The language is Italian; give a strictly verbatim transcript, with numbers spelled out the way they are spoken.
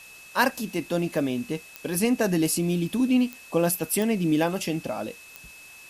Architettonicamente presenta delle similitudini con la stazione di Milano Centrale.